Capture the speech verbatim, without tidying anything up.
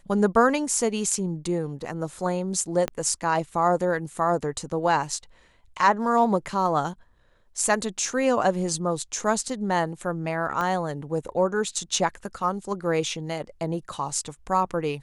When the burning city seemed doomed and the flames lit the sky farther and farther to the west, Admiral McCulloch sent a trio of his most trusted men from Mare Island with orders to check the conflagration at any cost of property.